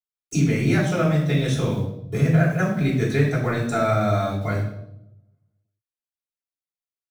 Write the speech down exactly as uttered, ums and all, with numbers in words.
Y veía solamente en eso, era, era un clip de treinta, cuarenta, cuarenta.